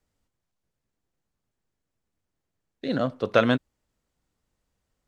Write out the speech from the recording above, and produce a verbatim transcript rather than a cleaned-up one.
Sí, ¿no? Totalmente.